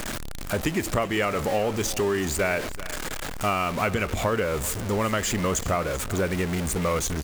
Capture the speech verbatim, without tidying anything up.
I think it's probably out of all the stories that um, I've been a part of, the one I'm actually most proud of, because I think it means the most. And